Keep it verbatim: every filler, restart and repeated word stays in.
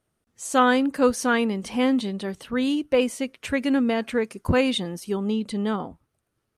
Sine, cosine, and tangent are three basic trigonometric equations you'll need to know.